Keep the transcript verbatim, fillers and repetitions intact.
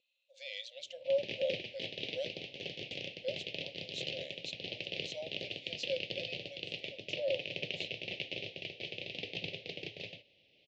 These Mister Arkwright has bred to the best working strains, with the result that he has had many good field trial winners.